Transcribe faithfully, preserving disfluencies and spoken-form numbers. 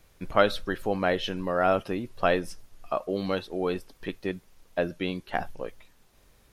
In post-Reformation morality, plays are almost always depicted as being Catholic.